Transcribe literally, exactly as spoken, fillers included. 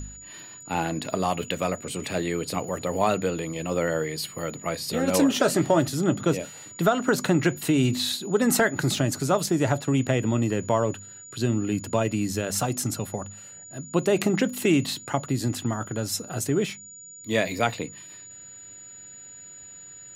And a lot of developers will tell you it's not worth their while building in other areas where the prices yeah, are lower. It's an interesting point, isn't it? Because yeah. developers can drip feed within certain constraints, because obviously they have to repay the money they borrowed, presumably to buy these uh, sites and so forth. Uh, but they can drip feed properties into the market as, as they wish. Yeah, exactly.